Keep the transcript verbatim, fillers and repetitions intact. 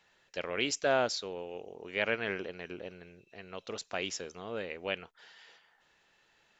terroristas o guerra en el, en el, en, en otros países, ¿no? De, bueno,